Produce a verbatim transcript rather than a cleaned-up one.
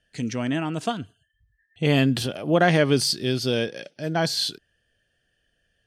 can join in on the fun. And what I have is is a, a nice